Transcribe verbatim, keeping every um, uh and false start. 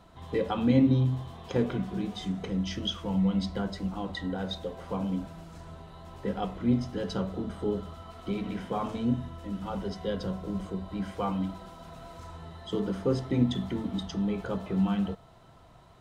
There are many cattle breeds you can choose from when starting out in livestock farming. There are breeds that are good for daily farming and others that are good for beef farming. So the first thing to do is to make up your mind